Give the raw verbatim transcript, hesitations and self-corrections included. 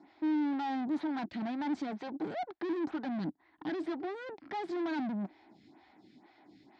फुङाव गसंना थानाय मानसिया जोबोद गोलोमफ्रुदोंमोन आरो जोबोद गाज्रि मोनामदोंमोन।